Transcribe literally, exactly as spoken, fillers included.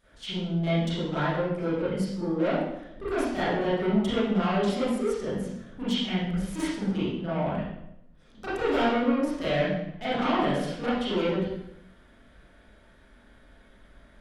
She meant to violate Gilbert's ruler because that led them to acknowledge the existence, which Anne persistently ignored. But the rivalry was there, and honest fluctuated